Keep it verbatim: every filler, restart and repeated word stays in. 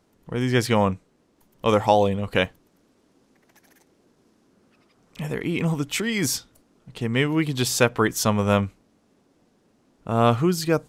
Where are these guys going? Oh, they're hauling. Okay. Yeah, they're eating all the trees. Okay, maybe we can just separate some of them. Uh, who's got